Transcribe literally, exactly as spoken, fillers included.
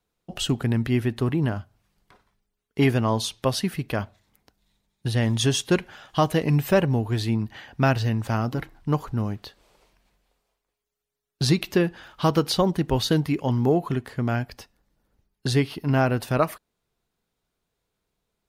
opzoeken in Pieve Torina, evenals Pacifica. Zijn zuster had hij in Fermo gezien, maar zijn vader nog nooit. Ziekte had het Santi Possenti onmogelijk gemaakt zich naar het veraf